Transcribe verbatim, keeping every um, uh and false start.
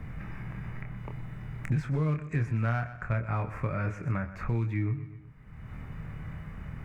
This world is not cut out for us, and I told you